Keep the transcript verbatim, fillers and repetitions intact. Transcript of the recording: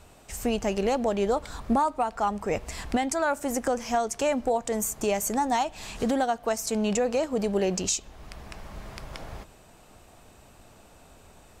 free thagile body do bhal pra kam kore mental or physical health ke importance dia sina nai edu laga question nijor ge hudi bole dish